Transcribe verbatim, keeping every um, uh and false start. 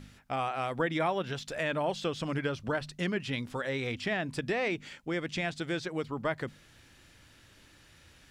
uh, a radiologist and also someone who does breast imaging for A H N. Today, we have a chance to visit with Rebecca